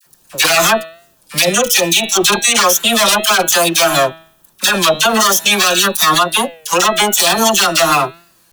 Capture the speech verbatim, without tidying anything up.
ਗ੍ਰਾਹਕ, ਮੈਨੂੰ ਚੰਗੀ ਕੁਦਰਤੀ ਰੌਸ਼ਨੀ ਵਾਲਾ ਘਰ ਚਾਹੀਦਾ ਹੈ। ਮੈਂ ਮੱਧਮ ਰੌਸ਼ਨੀ ਵਾਲੀਆਂ ਥਾਵਾਂ ਤੋਂ ਥੋੜ੍ਹਾ ਬੇਚੈਨ ਹੋ ਜਾਂਦਾ ਹਾਂ।